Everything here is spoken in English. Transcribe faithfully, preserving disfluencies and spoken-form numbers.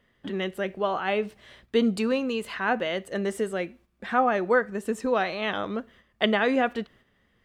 And it's like, well, I've been doing these habits and this is like how I work. This is who I am. And now you have to